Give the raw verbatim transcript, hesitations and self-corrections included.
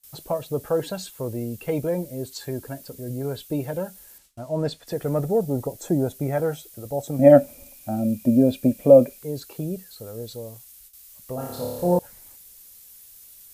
Last part of the process for the cabling is to connect up your U S B header. Now, on this particular motherboard, we've got two U S B headers at the bottom here. Um, the U S B plug is keyed, so there is a, a blank port.